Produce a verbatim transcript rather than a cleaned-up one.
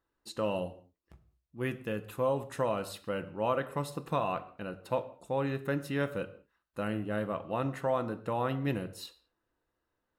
style. With their twelve tries spread right across the park and a top quality defensive effort, they only gave up one try in the dying minutes.